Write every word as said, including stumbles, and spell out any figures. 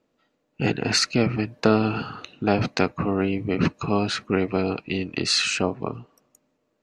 An excavator left the quarry with coarse gravel in its shovel.